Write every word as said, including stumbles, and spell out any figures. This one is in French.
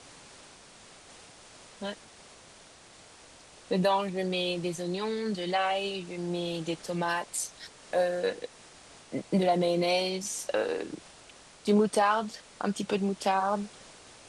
Ouais. Dedans, je mets des oignons, de l'ail, je mets des tomates, heu, de la mayonnaise, heu, du moutarde, un petit peu de moutarde.